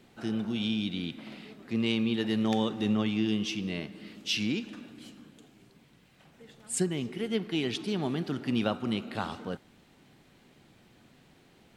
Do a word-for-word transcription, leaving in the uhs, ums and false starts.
tânguirii, când ne e milă de, nou, de noi înșine, ci să ne încredem că El știe momentul când îi va pune capăt.